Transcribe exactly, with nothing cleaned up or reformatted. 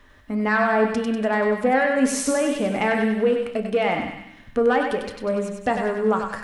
And now I deem that I will verily slay him ere he wake again. Belike it were his better luck.